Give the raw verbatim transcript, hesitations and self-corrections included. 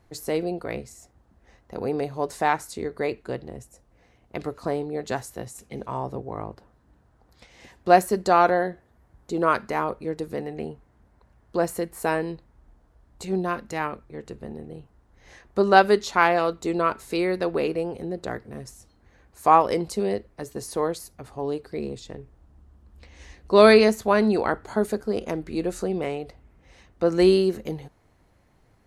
your saving grace, that we may hold fast to your great goodness and proclaim your justice in all the world. Blessed daughter, do not doubt your divinity. Blessed son, do not doubt your divinity. Beloved child, do not fear the waiting in the darkness. Fall into it as the source of holy creation. Glorious one, you are perfectly and beautifully made. Believe in